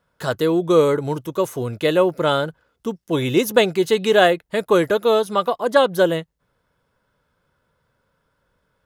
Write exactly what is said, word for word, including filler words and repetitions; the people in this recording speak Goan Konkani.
खातें उगड म्हूण तुका फोन केल्या उपरांत तूं पयलींच बँकेचें गिरायक हें कळटकच म्हाका अजाप जालें.